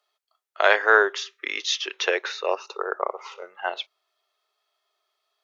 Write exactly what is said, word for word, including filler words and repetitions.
I heard speech-to-text software often has